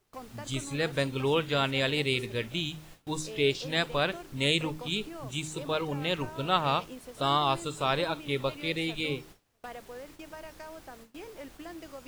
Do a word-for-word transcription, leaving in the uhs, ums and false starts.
जिसले बेंगलोर जाने वाली रेलगड्डी उस स्टेशन पर नहीं रुकी जिस पर उन्हें रुकना हा तां अस सारे हक्के बक्के रही गए।